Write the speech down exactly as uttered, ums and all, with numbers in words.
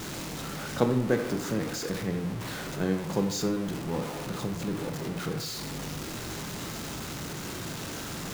Coming back to facts at hand, I am concerned about the conflict of interest.